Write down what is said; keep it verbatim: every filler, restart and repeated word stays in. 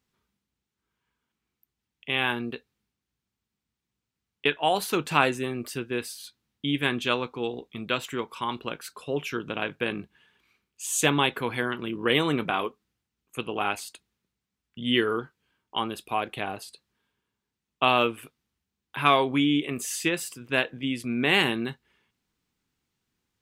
And it also ties into this evangelical industrial complex culture that I've been semi-coherently railing about for the last year on this podcast, of how we insist that these men